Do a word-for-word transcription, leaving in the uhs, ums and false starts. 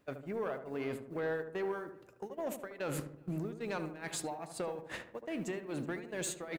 a viewer, I believe, where they were a little afraid of losing on max loss. So what they did was bring in their strike